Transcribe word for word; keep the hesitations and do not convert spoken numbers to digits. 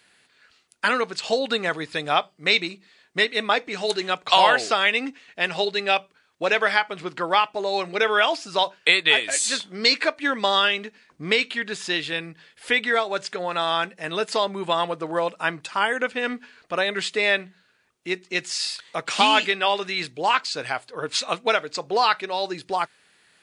I don't know if it's holding everything up. Maybe. Maybe it might be holding up Carr oh. signing and holding up whatever happens with Garoppolo and whatever else is all. It is. I, I just make up your mind, make your decision, figure out what's going on, and let's all move on with the world. I'm tired of him, but I understand it, it's a cog he, in all of these blocks that have to, or it's, whatever, it's a block in all these blocks.